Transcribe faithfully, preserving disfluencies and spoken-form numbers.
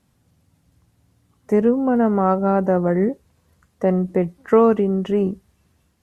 திருமண மாகாதவள் தன்பெற்றோ ரின்றி